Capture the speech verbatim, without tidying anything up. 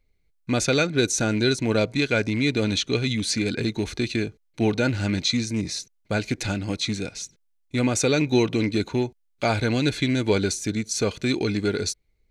مثلا رد سندرز مربی قدیمی دانشگاه یو سی ال ای گفته که بردن همه چیز نیست بلکه تنها چیز است. یا مثلا گوردون گکو قهرمان فیلم وال استریت ساخته الیور است